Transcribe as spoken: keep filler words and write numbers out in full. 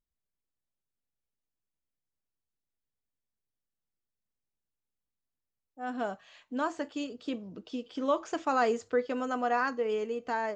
Aham. Nossa, que, que, que, que louco você falar isso, porque o meu namorado, ele tá